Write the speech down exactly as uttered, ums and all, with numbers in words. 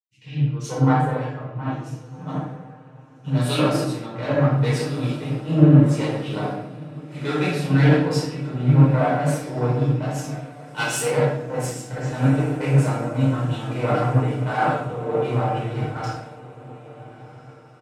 incluso más de las normales, ¿no? Y no solo eso, sino que además de eso tuviste iniciativa, que creo que es una de las cosas que tú mismo trabajas o evitas hacer, pues precisamente pensando en el amigo que va a molestar o evadirle a